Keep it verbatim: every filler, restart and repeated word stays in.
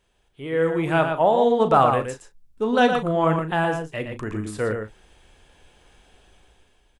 Here we have all about it, the leghorn as egg producer.